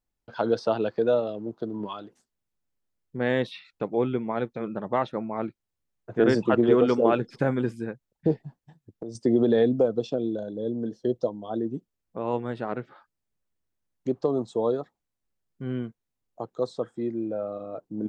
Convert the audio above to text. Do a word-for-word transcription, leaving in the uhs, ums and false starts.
حاجة سهلة كده، ممكن أم علي. ماشي، طب قول لي ام علي بتعمل ده، انا بعشق ام علي. يا ريت هتنزل حد تجيب يا يقول لي ام باشا علي بتتعمل ازاي. تنزل تجيب العلبة يا باشا، العلم الفيه بتاع أم علي دي. اه ماشي عارفها. جيب طاجن صغير، امم. هتكسر فيه ال- الملفيه